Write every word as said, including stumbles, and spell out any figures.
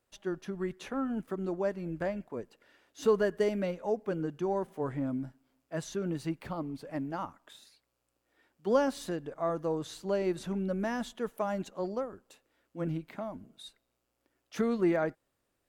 to return from the wedding banquet, so that they may open the door for him as soon as he comes and knocks. Blessed are those slaves whom the master finds alert when he comes. Truly, I